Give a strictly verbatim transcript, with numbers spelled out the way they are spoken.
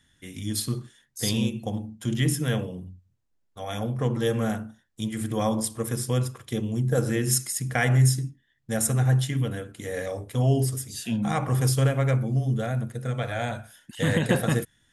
E isso tem, Sim. como tu disse, né, um, não é um problema individual dos professores, porque muitas vezes que se cai nesse, nessa narrativa, né, que é o que eu ouço, assim, ah, a Sim. professora é vagabunda, ah, não quer trabalhar, quer, quer fazer